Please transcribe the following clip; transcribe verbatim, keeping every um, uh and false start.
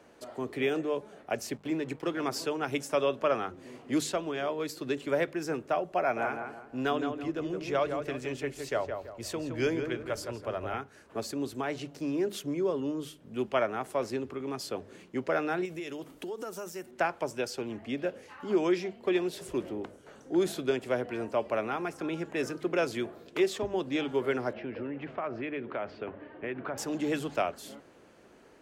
criando a disciplina de programação na rede estadual do Paraná. E o Samuel é o estudante que vai representar o Paraná na Olimpíada Mundial de Inteligência Artificial. Isso é um ganho para a educação do Paraná. Nós temos mais de quinhentos mil alunos do Paraná fazendo programação. E o Paraná liderou todas as etapas dessa Olimpíada e hoje colhemos esse fruto. O estudante vai representar o Paraná, mas também representa o Brasil. Esse é o modelo do governo Ratinho Júnior de fazer a educação, é a educação de resultados.